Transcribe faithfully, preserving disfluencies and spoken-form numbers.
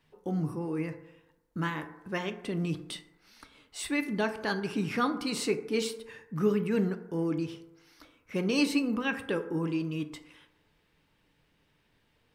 omgooien, maar werkte niet. Swift dacht aan de gigantische kist gourjoenolie. Genezing bracht de olie niet.